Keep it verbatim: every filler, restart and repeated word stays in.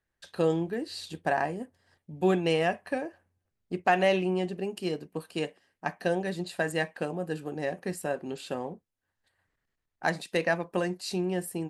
cangas de praia, boneca e panelinha de brinquedo, porque a canga a gente fazia a cama das bonecas, sabe, no chão. A gente pegava plantinha assim